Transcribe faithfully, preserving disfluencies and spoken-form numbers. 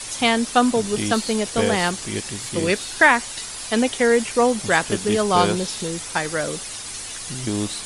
His hand fumbled with something at the lamp, the whip cracked, and the carriage rolled rapidly along the smooth high road. Use